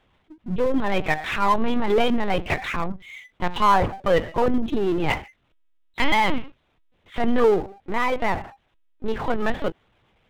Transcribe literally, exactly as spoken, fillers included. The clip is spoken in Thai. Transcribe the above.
ยุ่งอะไรกับเขาไม่มาเล่นอะไรกับเขาแต่พอเปิดก้นทีเนี่ยอ่ะสนุกได้แบบมีคนมาสน